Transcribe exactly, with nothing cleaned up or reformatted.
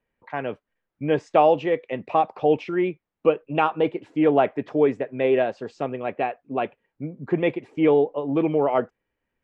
kind of nostalgic and pop culture-y, but not make it feel like the toys that made us or something like that, like could make it feel a little more art.